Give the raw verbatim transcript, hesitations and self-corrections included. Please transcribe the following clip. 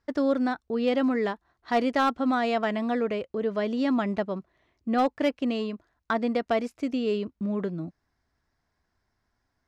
ഇലതൂർന്ന ഉയരമുള്ള ഹരിതാഭമായ വനങ്ങളുടെ ഒരു വലിയ മണ്ഡപം നോക്രെക്കിനെയും അതിന്റെ പരിസ്ഥിതിയെയും മൂടുന്നു.